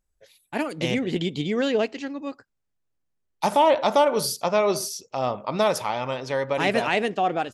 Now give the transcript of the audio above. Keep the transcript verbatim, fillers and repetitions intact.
I don't. Did and, you did you did you really like The Jungle Book? I thought I thought it was I thought it was. Um, I'm not as high on it as everybody. I haven't I haven't thought about it